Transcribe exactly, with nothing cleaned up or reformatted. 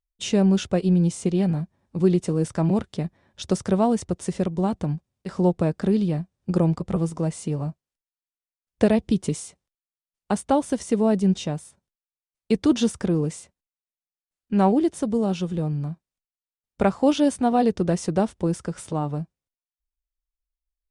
Чья мышь по имени Сирена вылетела из каморки, что скрывалась под циферблатом, и, хлопая крылья, громко провозгласила: «Торопитесь! Остался всего один час». И тут же скрылась. На улице было оживленно. Прохожие сновали туда-сюда в поисках славы.